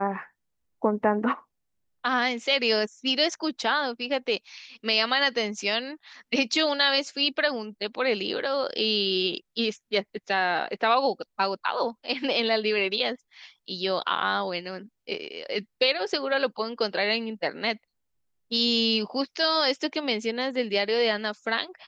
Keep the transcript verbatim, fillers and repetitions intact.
contando. Ah, en serio, sí lo he escuchado, fíjate, me llama la atención. De hecho, una vez fui y pregunté por el libro y, y es- ya está, estaba ago- agotado en, en las librerías. Y yo, ah, bueno, eh, eh, pero seguro lo puedo encontrar en internet. Y justo esto que mencionas del diario de Ana Frank.